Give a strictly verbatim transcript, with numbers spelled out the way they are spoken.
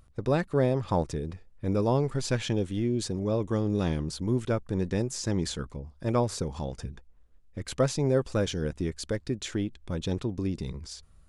The black ram halted, and the long procession of ewes and well-grown lambs moved up in a dense semicircle and also halted, expressing their pleasure at the expected treat by gentle bleatings.